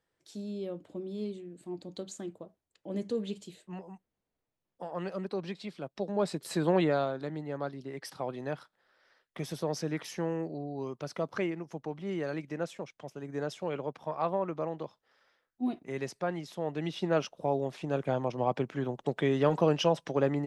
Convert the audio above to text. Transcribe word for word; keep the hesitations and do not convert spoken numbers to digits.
Qui en premier, je- enfin ton top cinq quoi. En étant objectif. Mo- En, en étant objectif, là, pour moi, cette saison, il y a Lamine Yamal, il est extraordinaire. Que ce soit en sélection ou. euh, Parce qu'après, il ne faut pas oublier, il y a la Ligue des Nations. Je pense que la Ligue des Nations, elle reprend avant le Ballon d'Or. Ouais. Et l'Espagne, ils sont en demi-finale, je crois, ou en finale carrément, je ne me rappelle plus. Donc, donc euh, il y a encore une chance pour Lamine